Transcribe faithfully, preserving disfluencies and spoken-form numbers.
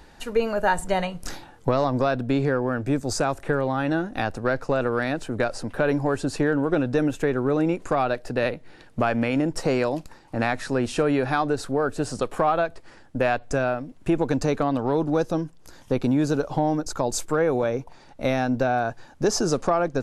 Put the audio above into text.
Thanks for being with us, Denny. Well, I'm glad to be here. We're in beautiful South Carolina at the Recoleta Ranch. We've got some cutting horses here, and we're going to demonstrate a really neat product today by Mane and Tail and actually show you how this works. This is a product that uh, people can take on the road with them. They can use it at home. It's called Spray Away, and uh, this is a product that